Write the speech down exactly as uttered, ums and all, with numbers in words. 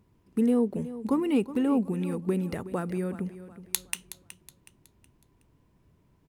ìpínlẹ̀ Ògùn gómìnà ìpínlẹ̀ Ògùn ní ọ̀gbẹ́ni Dàpọ̀ Abíọ́dún.